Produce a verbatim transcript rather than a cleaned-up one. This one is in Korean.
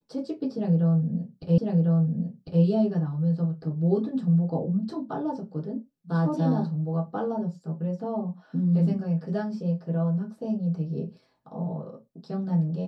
챗지피티랑 이런 에이랑 이런 에이아이가 나오면서부터 모든 정보가 엄청 빨라졌거든. 처리나 맞아. 정보가 빨라졌어. 그래서 내 음, 생각에 그 당시에 그런 학생이 되게 어 기억나는 게